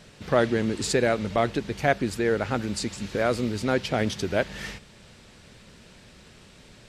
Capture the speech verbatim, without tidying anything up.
program that is set out in the budget. The cap is there at one hundred sixty thousand. There's no change to that.